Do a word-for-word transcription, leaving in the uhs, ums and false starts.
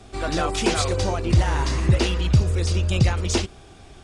Love keeps the party live. The eighty proof is leaking, got me.